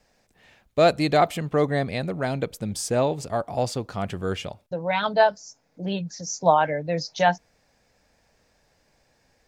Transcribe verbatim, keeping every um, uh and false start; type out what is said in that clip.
But the adoption program and the roundups themselves are also controversial. The roundups lead to slaughter. There's just